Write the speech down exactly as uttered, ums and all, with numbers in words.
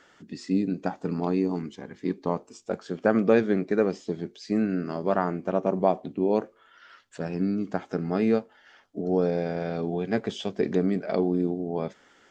بسين تحت المية ومش عارف ايه، بتقعد تستكشف تعمل دايفنج كده، بس في بسين عبارة عن تلات أربع أدوار، فاهمني، تحت المية. و... وهناك الشاطئ جميل قوي،